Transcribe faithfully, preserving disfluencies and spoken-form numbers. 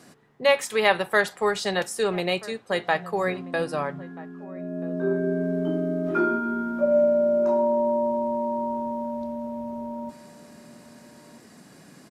Next, we have the first portion of Sua Menetu, played by Corey Bozard.